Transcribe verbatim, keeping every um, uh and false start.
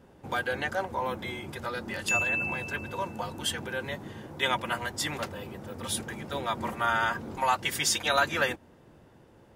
Badannya kan kalau di kita lihat di acaranya My Trip itu kan bagus ya badannya. Dia nggak pernah nge-gym katanya gitu. Terus udah gitu nggak pernah melatih fisiknya lagi lah.